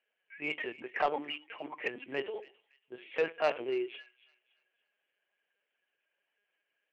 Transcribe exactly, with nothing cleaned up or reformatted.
created the Cavalry-Tompkins Medal, the South Adelaide